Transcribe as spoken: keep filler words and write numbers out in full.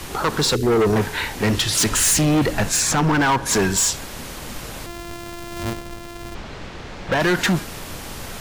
purpose of your life than to succeed at someone else's. Better to